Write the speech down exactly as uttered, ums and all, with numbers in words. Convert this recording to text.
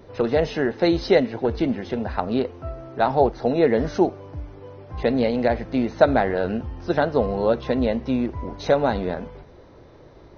首先是非限制或禁止性的行业，然后从业人数全年应该是低于三百人，资产总额全年低于五千万元。